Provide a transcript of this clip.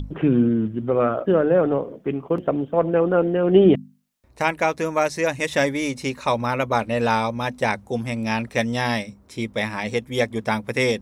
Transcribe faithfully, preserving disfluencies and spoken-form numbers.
คือแบบว่าเชื่อแล้วเนาะเป็นคนซ้ำซ้อนแนวนั้นแนวนี้ท่านกล่าวถึงว่าเชื้อ เอช ไอ วี ที่เข้ามาระบาดในลาวมาจากกลุ่มแรงงานเคลื่อนย้ายที่ไปหาเฮ็ดเวียกอยู่ต่างประเทศ